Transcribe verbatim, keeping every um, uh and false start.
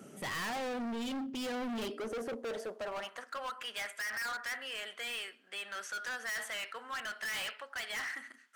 ¿sabes? Limpios, y hay cosas súper, súper bonitas, como que ya están a otro nivel de, de nosotros, o sea, se ve como en otra época ya.